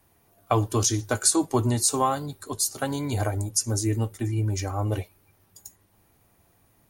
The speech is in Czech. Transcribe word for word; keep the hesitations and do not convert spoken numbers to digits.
Autoři tak jsou podněcováni k odstranění hranic mezi jednotlivými žánry.